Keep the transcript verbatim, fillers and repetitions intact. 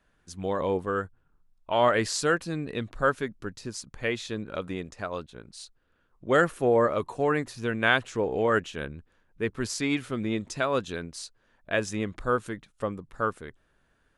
moreover, are a certain imperfect participation of the intelligence. Wherefore, according to their natural origin, they proceed from the intelligence as the imperfect from the perfect.